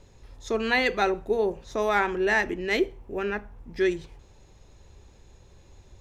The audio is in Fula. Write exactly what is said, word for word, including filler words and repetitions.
so nayɓal goo sowama laaɓi nayi wonat joyi